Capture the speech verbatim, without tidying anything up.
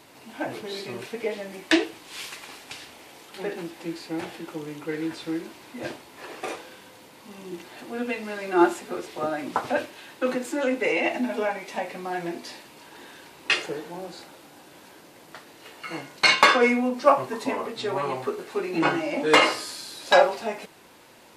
Hopefully we didn't forget anything. I don't think so. I think all the ingredients are in it. Yeah. Mm. It would have been really nice if it was boiling. But look, it's nearly there and it'll only take a moment. So it was. Yeah. Well, you will drop Not the temperature when you put the pudding in there. Yes. So it'll take